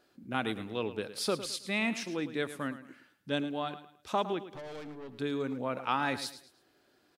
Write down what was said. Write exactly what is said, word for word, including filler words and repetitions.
not even a little bit, substantially different than what public polling will do and what I